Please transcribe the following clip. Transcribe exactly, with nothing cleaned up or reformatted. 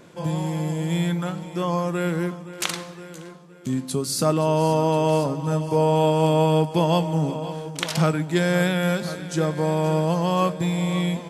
نداره بی تو سلام بابامون هرگز جوابی